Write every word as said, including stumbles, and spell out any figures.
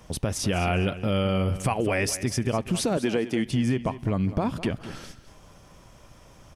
spatial, euh, Far West, et cetera. Tout ça a déjà été utilisé par plein de parcs.